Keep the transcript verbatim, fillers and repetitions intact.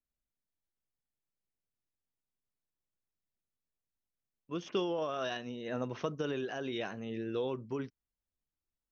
بص، هو يعني انا بفضل القلي، يعني اللي هو البولت.